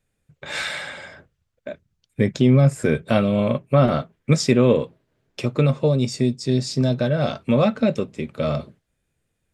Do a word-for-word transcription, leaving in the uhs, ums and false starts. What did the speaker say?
できます。あの、まあ、むしろ曲の方に集中しながら、まあ、ワークアウトっていうか、